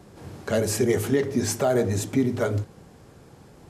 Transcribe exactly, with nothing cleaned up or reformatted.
care să reflecte starea de spirit a